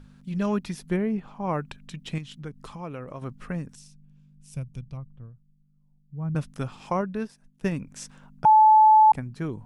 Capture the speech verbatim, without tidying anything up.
"You know it is very hard to change the color of a prince," said the doctor. "One of the hardest things a can do."